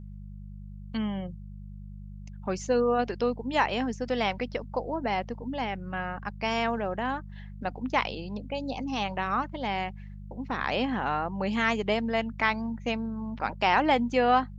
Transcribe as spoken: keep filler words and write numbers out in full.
Ừm. Hồi xưa tụi tôi cũng vậy á, hồi xưa tôi làm cái chỗ cũ á bà, tôi cũng làm à, account đồ đó, mà cũng chạy những cái nhãn hàng đó, thế là cũng phải hở mười hai giờ đêm lên canh xem quảng cáo lên chưa.